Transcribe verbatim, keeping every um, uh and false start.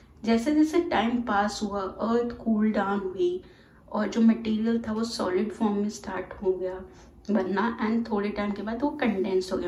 जैसे जैसे time pass हुआ, अर्थ कूल डाउन हुई और जो मटेरियल था वो सॉलिड फॉर्म में स्टार्ट हो गया बनना, एंड थोड़े टाइम के बाद वो कंडेंस हो गया,